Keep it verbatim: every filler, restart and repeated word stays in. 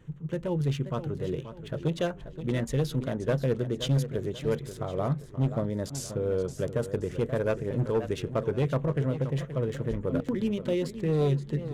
plătea optzeci și patru de lei. Și atunci, bineînțeles, un candidat care dă de cincisprezece ori sala, nu-i convine să plătească de fiecare dată încă optzeci și patru de lei, că aproape și mai plătește școala de șoferi încă o dată. Limita este